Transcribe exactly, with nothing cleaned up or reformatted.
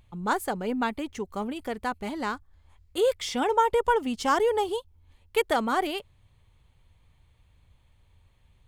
લાંબા સમય માટે ચૂકવણી કરતા પહેલાં એક ક્ષણ માટે પણ વિચાર્યું નહીં કે તમારે